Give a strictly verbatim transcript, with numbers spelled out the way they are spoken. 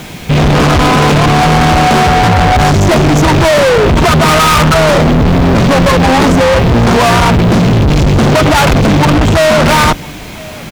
Sempre juntou, tua palavra, não vamos recuar. Olhar no chão.